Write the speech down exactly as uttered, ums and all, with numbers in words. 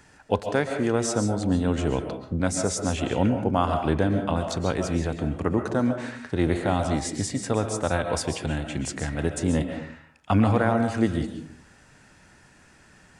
Od té chvíle se mu změnil život. Dnes se snaží on pomáhat lidem, ale třeba i zvířatům produktem, který vychází z tisíce let staré osvědčené čínské medicíny. A mnoho reálných lidí